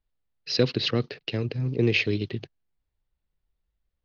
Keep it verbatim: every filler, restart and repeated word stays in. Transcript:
Self-destruct countdown initiated.